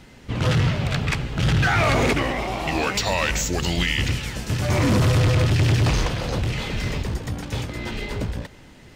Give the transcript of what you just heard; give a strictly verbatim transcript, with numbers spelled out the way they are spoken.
You are tied for the lead.